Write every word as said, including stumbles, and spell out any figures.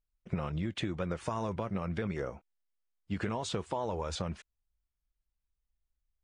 on YouTube and the follow button on Vimeo. You can also follow us on